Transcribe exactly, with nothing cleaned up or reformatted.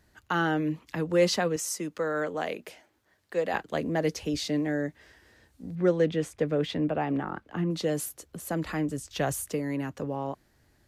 Um, I wish I was super like good at like meditation or religious devotion, but I'm not. I'm just, sometimes it's just staring at the wall.